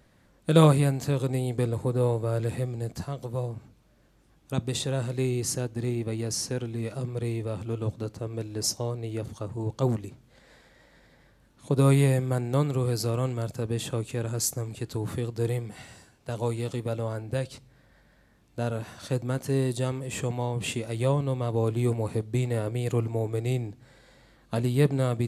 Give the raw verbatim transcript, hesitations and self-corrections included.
الهی انطقنی بالهدى و الهمنی التقوى رب اشرح لی صدری و یسر لی امری و احلل عقدة من لسانی یفقهوا قولی. خدای منان رو هزاران مرتبه شاکر هستم که توفیق داریم دقایقی ولو اندک در خدمت جمع شما شیعیان و موالی و محبین امیرالمؤمنین علی ابن ابی